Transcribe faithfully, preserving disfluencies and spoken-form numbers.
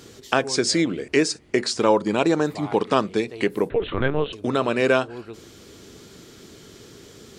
accesible. Es extraordinariamente importante que proporcionemos una manera